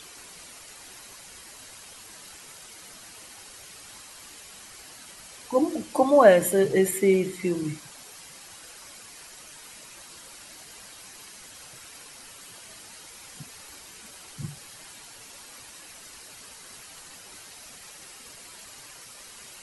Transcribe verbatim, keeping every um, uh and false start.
Como, como é essa, esse filme?